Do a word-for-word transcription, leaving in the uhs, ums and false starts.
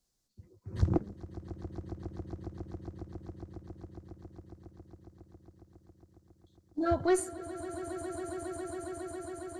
No, pues